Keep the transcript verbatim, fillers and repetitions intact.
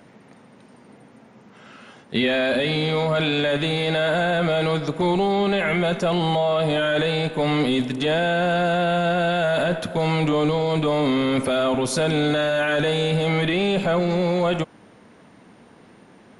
يا أيها الذين آمنوا اذكروا نعمة الله عليكم إذ جاءتكم جنود فأرسلنا عليهم ريحا وجنودا